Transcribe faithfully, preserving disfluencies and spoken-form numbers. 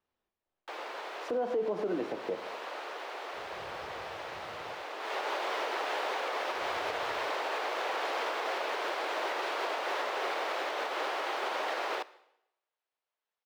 それは成功するんでしたっけ？